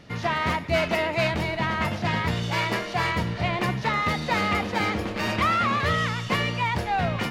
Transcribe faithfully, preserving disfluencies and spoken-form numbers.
Try, did you hear me? I tried, and I tried, and I tried, tried, tried.